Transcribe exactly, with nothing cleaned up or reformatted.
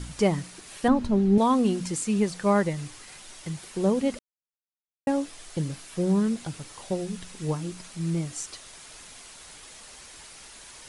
Death felt a longing to see his garden and floated in the form of a cold white mist.